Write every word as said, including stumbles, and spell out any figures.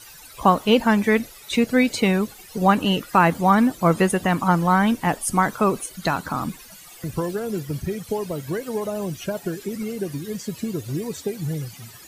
Call eight hundred, two three two, one eight five one or visit them online at smart coats dot com. The program has been paid for by Greater Rhode Island Chapter eighty-eight of the Institute of Real Estate Management.